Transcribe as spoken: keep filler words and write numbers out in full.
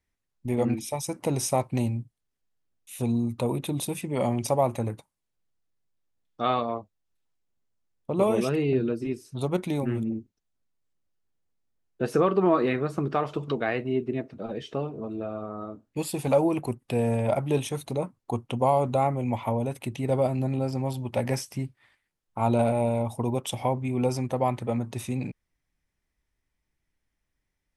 بيبقى من مم. الساعة ستة للساعة اتنين. في التوقيت الصيفي بيبقى من سبعة لتلاتة. اه اه. فاللي طب هو والله قشطة يعني. لذيذ. ظابط لي يومي. مم. بس برضه ما- يعني مثلا بتعرف تخرج عادي، الدنيا بتبقى قشطة ولا؟ بص، في الأول كنت آه، قبل الشفت ده كنت بقعد أعمل محاولات كتيرة بقى إن أنا لازم أظبط أجازتي على خروجات صحابي، ولازم طبعا تبقى متفقين